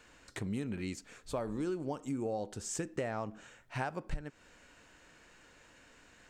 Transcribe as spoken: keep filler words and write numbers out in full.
communities. So I really want you all to sit down, have a pen and